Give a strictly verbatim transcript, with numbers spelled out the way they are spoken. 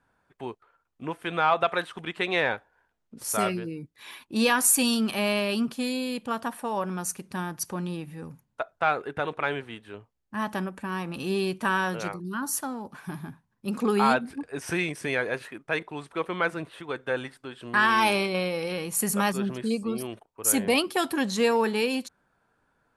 Tipo, no final dá pra descobrir quem é, sabe? Sei. E assim, é, em que plataformas que tá disponível? Tá, tá, e tá no Prime Video. Ah, tá no Prime. E tá de É. graça ou Ah, incluído? d- sim, sim, a- acho que tá incluso, porque é o filme mais antigo, é dali de Ah, é, é, esses dois mil e quatro, mais antigos. dois mil e cinco, por Se aí. bem que outro dia eu olhei.